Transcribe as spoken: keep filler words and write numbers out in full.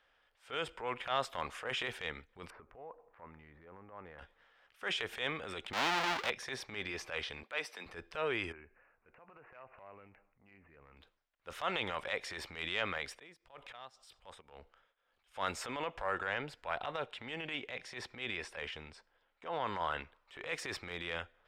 First broadcast on Fresh F M with support from New Zealand On Air. Fresh F M is a community access media station based in Te Tauihu, the top of the South Island, New Zealand. The funding of Access Media makes these podcasts possible. Find similar programs by other community access media stations. Go online to access media